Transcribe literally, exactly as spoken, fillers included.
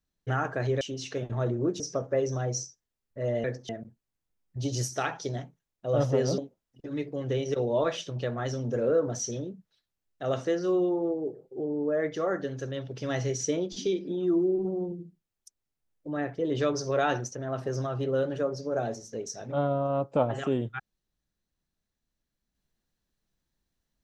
na carreira artística em Hollywood, os papéis mais é, de destaque, né? Ela uhum. fez um filme com Denzel Washington, que é mais um drama, assim. Ela fez o, o Air Jordan também, um pouquinho mais recente, e o... Como é aquele? Jogos Vorazes, também ela fez uma vilã nos Jogos Vorazes, aí, sabe? Ah, tá, Mas ela, sei.